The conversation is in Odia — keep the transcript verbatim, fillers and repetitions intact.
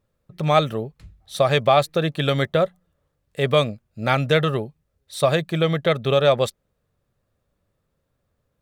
ୟବତମାଲରୁ ଶହେ ବାସ୍ତରି କିଲୋମିଟର ଏବଂ ନାନ୍ଦେଡରୁ ଶହେ କିଲୋମିଟର ଦୂରରେ ଅବସ୍ଥିତ ।